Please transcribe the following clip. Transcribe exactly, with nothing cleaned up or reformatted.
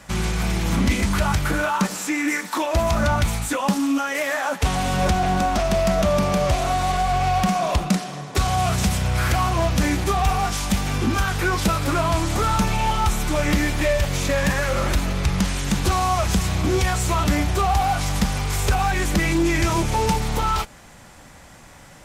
И как красили город темное. Дождь, холодный дождь, накрыл шатром промозглый вечер. Дождь, несланый дождь, все изменил упал.